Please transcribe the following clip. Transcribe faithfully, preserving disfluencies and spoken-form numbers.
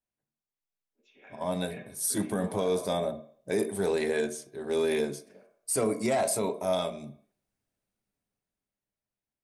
On a superimposed on a, it really is. It really is. So yeah, so um